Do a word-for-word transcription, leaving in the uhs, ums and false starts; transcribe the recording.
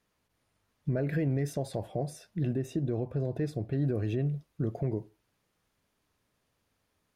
Malgré une naissance en France, il décide de représenter son pays d'origine, le Congo.